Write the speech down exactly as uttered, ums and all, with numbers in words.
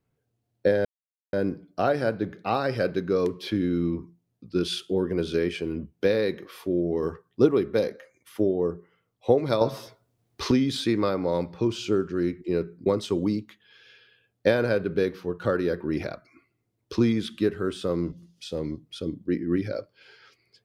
And, and I had to I had to go to this organization and beg for, literally beg for home health. Please see my mom post-surgery, you know, once a week, and had to beg for cardiac rehab. Please get her some some some re- rehab.